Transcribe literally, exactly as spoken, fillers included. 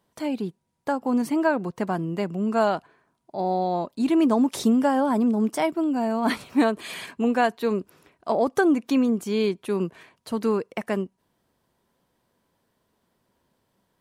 스타일이 있다고는 생각을 못 해봤는데 뭔가 어, 이름이 너무 긴가요? 아니면 너무 짧은가요? 아니면 뭔가 좀 어, 어떤 느낌인지 좀 저도 약간